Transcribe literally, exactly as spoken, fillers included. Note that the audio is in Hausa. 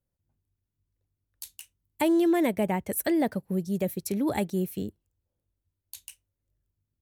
An yi mana gada ta tsallaka kogi da fitilu a gefe.